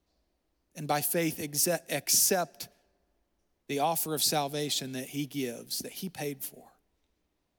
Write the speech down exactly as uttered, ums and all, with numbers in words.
and by faith accept the offer of salvation that he gives, that he paid for.